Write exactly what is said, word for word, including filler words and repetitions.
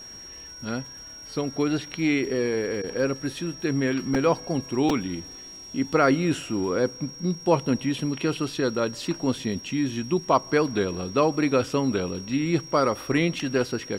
né? São coisas que é, era preciso ter me melhor controle, e para isso é importantíssimo que a sociedade se conscientize do papel dela, da obrigação dela, de ir para frente dessas questões.